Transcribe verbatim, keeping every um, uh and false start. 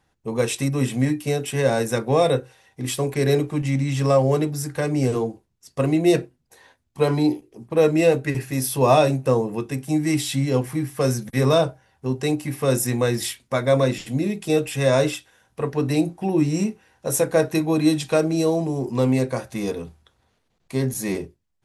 Eu gastei dois mil e quinhentos reais. Agora eles estão querendo que eu dirija lá ônibus e caminhão. Para mim, me, para mim, para me aperfeiçoar, então, eu vou ter que investir. Eu fui fazer ver lá, eu tenho que fazer mais, pagar mais mil e quinhentos reais para poder incluir essa categoria de caminhão no- na minha carteira. Quer dizer.